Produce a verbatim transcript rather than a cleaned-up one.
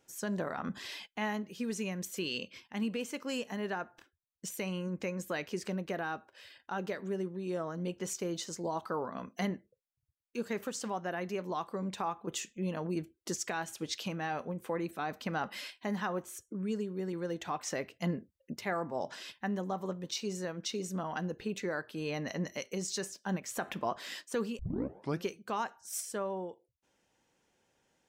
Sundaram, and he was the M C, and he basically ended up saying things like he's going to get up, uh, get really real, and make the stage his locker room. And okay, first of all, that idea of locker room talk, which, you know, we've discussed, which came out when forty-five came up, and how it's really, really, really toxic and terrible, and the level of machismo, machismo and the patriarchy, and, and is just unacceptable. So he like it got so